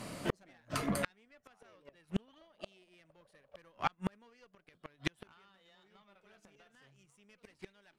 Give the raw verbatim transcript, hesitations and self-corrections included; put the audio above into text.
A mí me ha pasado desnudo y, y en boxer, pero me he movido porque pues, yo soy ah, bien, ya, no me refiero a sentarse. Y sí me presiono la